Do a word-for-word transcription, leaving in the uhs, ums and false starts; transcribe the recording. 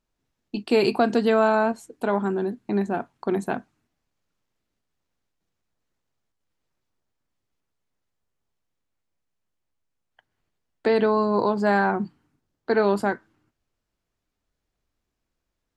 ¿Y qué, y cuánto llevas trabajando en, en esa, app- con esa app? Pero, o sea, pero, o sea,